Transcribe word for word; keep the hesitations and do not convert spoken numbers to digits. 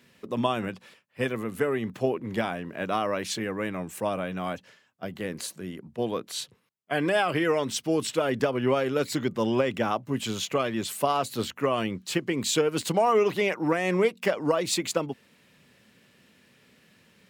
At the moment, ahead of a very important game at R A C Arena on Friday night against the Bullets. And now here on Sports Day W A, let's look at the Leg Up, which is Australia's fastest growing tipping service. Tomorrow we're looking at Randwick, race six number...